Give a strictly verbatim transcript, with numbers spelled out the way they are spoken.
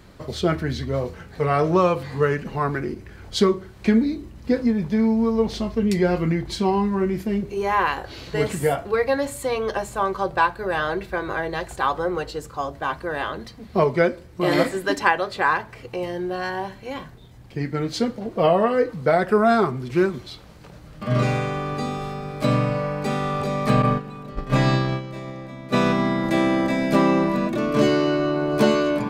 a couple centuries ago, but I love great harmony. So can we get you to do a little something? You have a new song or anything? Yeah. This, what you got? We're going to sing a song called Back Around from our next album, which is called Back Around. Okay. Well, and this is the title track, and uh, yeah. Keeping it simple. All right, Back Around, the Gems.